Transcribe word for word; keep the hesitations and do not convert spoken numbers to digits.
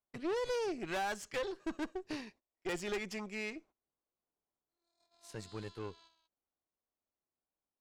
Really, rascal? कैसी लगी चिंकी? सच बोले तो